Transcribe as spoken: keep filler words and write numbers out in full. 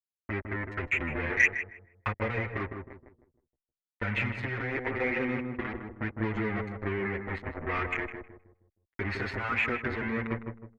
Tančící hry je odražený vytvořil nad zdrojem jako stavbáček, který se snášel ke země